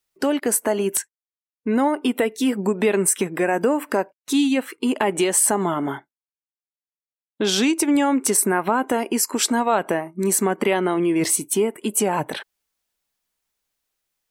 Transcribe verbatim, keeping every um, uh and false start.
только столиц, но и таких губернских городов, как Киев и Одесса-мама. Жить в нем тесновато и скучновато, несмотря на университет и театр.